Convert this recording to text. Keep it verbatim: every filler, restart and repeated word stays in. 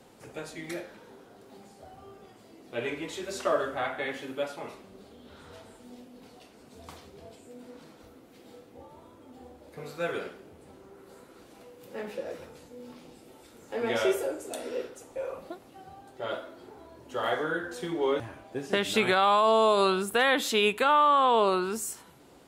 The best you can get. I didn't get you the starter pack, I got you the best one. Comes with everything. I'm shook. I'm you actually so excited too. Got driver, two wood. This there she nice. goes. There she goes.